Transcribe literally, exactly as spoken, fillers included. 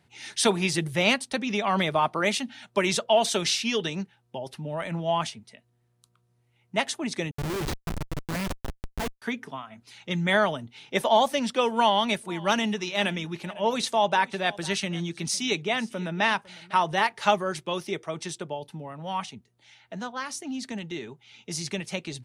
So he's advanced to be the army of operation, but he's also shielding Baltimore and Washington. Next, what he's going to do is Creek line in Maryland. If all things go wrong, if we run into the enemy, we can always fall back to that position. And you can see again from the map how that covers both the approaches to Baltimore and Washington. And the last thing he's going to do is he's going to take his